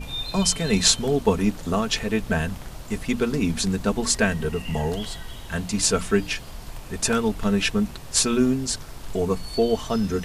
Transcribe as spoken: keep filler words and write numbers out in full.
Ask any small-bodied, large-headed man if he believes in the double standard of morals, anti-suffrage, eternal punishment, saloons, or the four hundred